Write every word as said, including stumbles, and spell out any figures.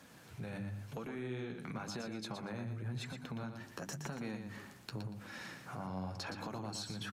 네, 월요일 맞이하기 전에 우리 한 시간 동안 따뜻하게 또 어, 잘 걸어봤으면 좋겠습니다.